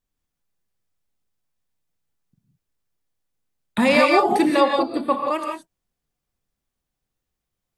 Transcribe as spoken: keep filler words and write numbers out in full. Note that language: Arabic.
هي يمكن لو كنت فكرت